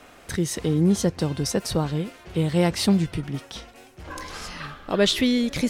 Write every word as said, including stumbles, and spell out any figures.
Actrice et initiateur de cette soirée et réaction du public. Alors bah, je suis Chris